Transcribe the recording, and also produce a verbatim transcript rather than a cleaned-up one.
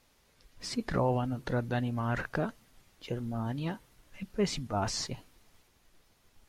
Si trovano tra Danimarca, Germania e Paesi Bassi.